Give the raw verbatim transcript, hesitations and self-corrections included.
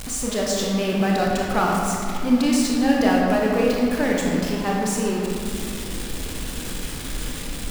Suggestion made by Doctor Crofts, induced no doubt by the great encouragement he had received.